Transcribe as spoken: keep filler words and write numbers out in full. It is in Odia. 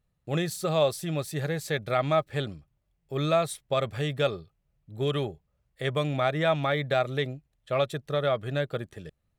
ଉଣେଇଶ ଶହ ଅଶି ମସିହାରେ ସେ ଡ୍ରାମା ଫିଲ୍ମ 'ଉଲ୍ଲାସ ପରଭୈଗଲ୍', 'ଗୁରୁ' ଏବଂ 'ମାରିଆ ମାଇ ଡାର୍ଲିଂ' ଚଳଚ୍ଚିତ୍ରରେ ଅଭିନୟ କରିଥିଲେ ।